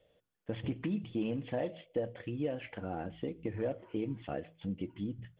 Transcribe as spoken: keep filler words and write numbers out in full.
Das Gebiet jenseits der Trierer Straße gehört ebenfalls zum Gebiet